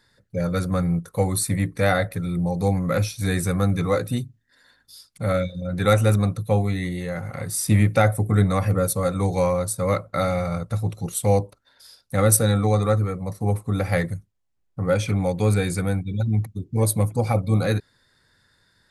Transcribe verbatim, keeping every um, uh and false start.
يعني لازم تقوي السي في بتاعك. الموضوع مبقاش زي زمان دلوقتي. آه، دلوقتي لازم تقوي السي في بتاعك في كل النواحي بقى، سواء لغة، سواء آه، تاخد كورسات. يعني مثلا اللغة دلوقتي بقت مطلوبة في كل حاجة. مبقاش الموضوع زي زمان. زمان كانت الفرص مفتوحة بدون أي